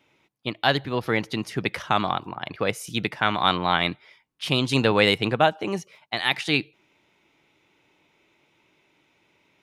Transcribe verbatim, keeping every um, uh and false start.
in other people, for instance, who become online, who I see become online, changing the way they think about things and actually